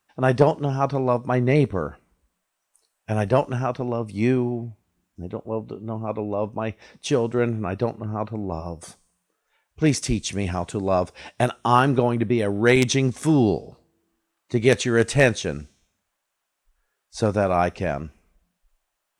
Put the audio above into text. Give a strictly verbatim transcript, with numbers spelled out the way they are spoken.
And I don't know how to love my neighbor. And I don't know how to love you. And I don't know how to love my children. And I don't know how to love. Please teach me how to love. And I'm going to be a raging fool to get your attention so that I can